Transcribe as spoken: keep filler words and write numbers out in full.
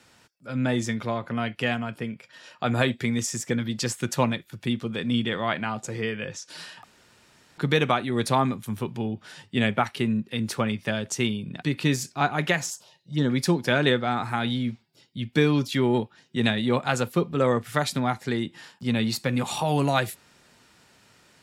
Amazing, Clark. And again, I think I'm hoping this is going to be just the tonic for people that need it right now to hear this. A bit about your retirement from football, you know, back in, in twenty thirteen, because I, I guess, you know, we talked earlier about how you you build your, you know, your as a footballer or a professional athlete, you know, you spend your whole life